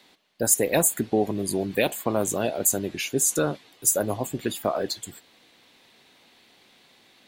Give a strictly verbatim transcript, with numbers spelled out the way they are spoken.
Dass der erstgeborene Sohn wertvoller sei als seine Geschwister, ist eine hoffentlich veraltete